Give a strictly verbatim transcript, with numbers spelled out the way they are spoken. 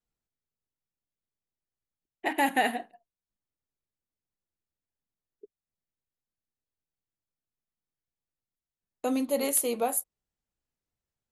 Eu me interessei bastante.